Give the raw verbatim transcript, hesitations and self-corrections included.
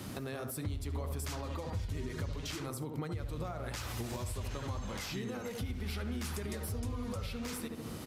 Оцените кофе с молоком или капучино, звук монет, удары. У вас автомат бочина. На кипиша, мистер, я целую ваши мысли.